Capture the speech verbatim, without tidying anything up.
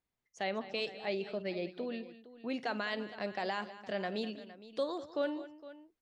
Sabemos que hay hijos de Yaitul, Wilcamán, Ancalá, Tranamil, todos con